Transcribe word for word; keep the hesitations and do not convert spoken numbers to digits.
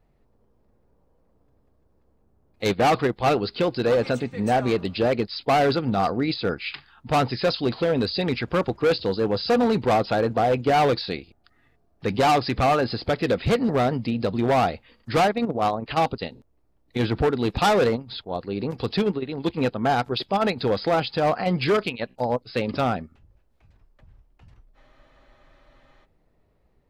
A Valkyrie pilot was killed today attempting to navigate the jagged spires of Not Research. Upon successfully clearing the signature purple crystals, it was suddenly broadsided by a Galaxy. The Galaxy pilot is suspected of hit-and-run D W I, driving while incompetent. He was reportedly piloting, squad leading, platoon leading, looking at the map, responding to a slash tail, and jerking it all at the same time.